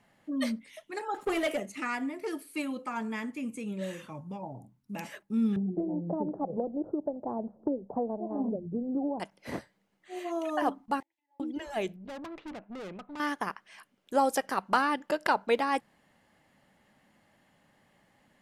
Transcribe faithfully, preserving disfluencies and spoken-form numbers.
อืมไม่ต้องมาคุยอะไรกับฉันนั่นคือฟิลตอนนั้นจริงๆเลยขอบอกแบบอืมจริงมันการขับรถนี่คือเป็นการสูบพลังงานอย่างยิ่งยวดโอ้แบบบางเหนื่อยแล้วบางทีแบบเหนื่อยมากๆอ่ะเราจะกลับบ้านก็กลับไม่ได้